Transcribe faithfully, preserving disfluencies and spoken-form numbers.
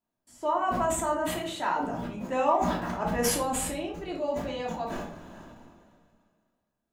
Só a passada fechada. Então, a pessoa sempre golpeia com a